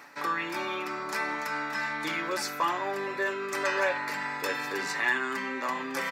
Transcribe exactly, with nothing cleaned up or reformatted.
He was found in the wreck with his hand on the